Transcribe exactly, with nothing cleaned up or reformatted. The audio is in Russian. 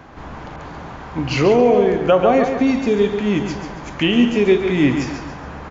джой давай в питере пить в питере пить